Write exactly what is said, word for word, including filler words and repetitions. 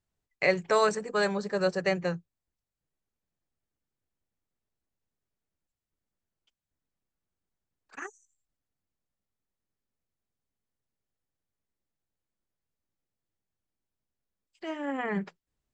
El todo ese tipo de música de los setenta. Ah,